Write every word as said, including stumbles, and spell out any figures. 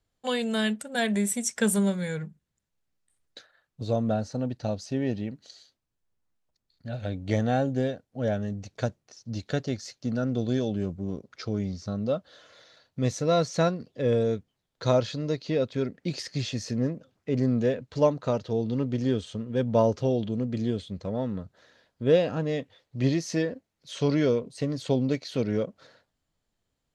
oyunlarda neredeyse hiç kazanamıyorum. O zaman ben sana bir tavsiye vereyim. Ya, genelde o yani dikkat dikkat eksikliğinden dolayı oluyor bu çoğu insanda. Mesela sen e, karşındaki atıyorum X kişisinin elinde plum kartı olduğunu biliyorsun ve balta olduğunu biliyorsun, tamam mı? Ve hani birisi soruyor, senin solundaki soruyor.